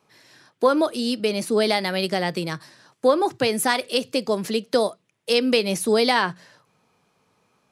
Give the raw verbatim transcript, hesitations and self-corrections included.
Podemos, y Venezuela en América Latina. ¿Podemos pensar este conflicto en Venezuela